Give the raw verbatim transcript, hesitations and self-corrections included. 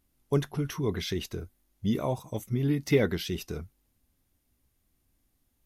und Kulturgeschichte wie auch auf Militärgeschichte.